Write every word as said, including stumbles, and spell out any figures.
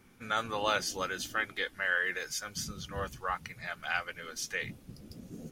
Nonetheless let his friend get married at Simpson's North Rockingham Avenue estate.